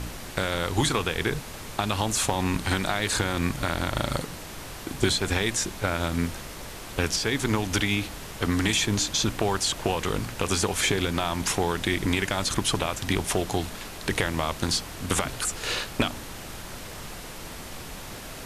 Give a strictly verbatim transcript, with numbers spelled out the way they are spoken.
uh, hoe ze dat deden aan de hand van hun eigen... Uh, dus het heet um, het zevenhonderddrie Munitions Support Squadron. Dat is de officiële naam voor de Amerikaanse groep soldaten die op Volkel de kernwapens beveiligt. Nou,